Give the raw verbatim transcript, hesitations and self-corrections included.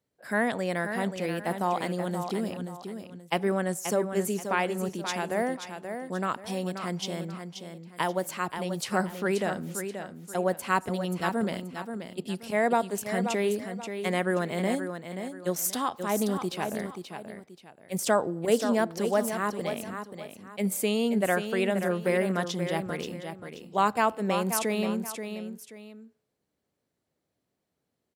currently in our currently country, in our that's country, all anyone that's is doing. Anyone is doing. Everyone is so Everyone busy is so fighting busy with each fighting other. With each other. We're not paying We're attention, not paying attention at what's happening, at what's to, happening our freedoms, to our freedoms, at what's happening, what's in, government. government. If you care about, you this, care country about this country and everyone in it, everyone in it you'll stop you'll fighting, stop with, each fighting with each other and start waking up to what's happening and seeing that our freedoms are very much in jeopardy. Lock out the mainstream.